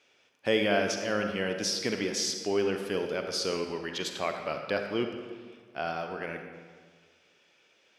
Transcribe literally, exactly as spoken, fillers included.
Hey guys, Aaron here. This is going to be a spoiler-filled episode where we just talk about Deathloop. Uh, we're going to